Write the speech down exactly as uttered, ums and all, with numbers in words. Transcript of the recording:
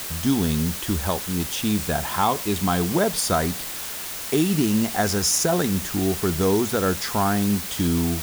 doing to help me achieve that? How is my website aiding as a selling tool for those that are trying to